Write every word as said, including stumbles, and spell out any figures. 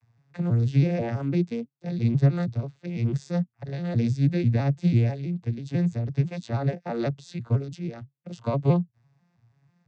Tecnologie e ambiti dall'Internet of Things all'analisi dei dati e all'intelligenza artificiale alla psicologia. Lo scopo?